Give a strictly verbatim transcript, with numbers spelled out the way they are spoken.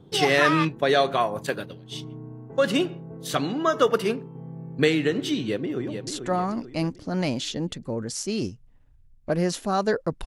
千不要搞这个东西，不听，什么都不听，美人计也没有用。Strong inclination to go to sea, but his father opposed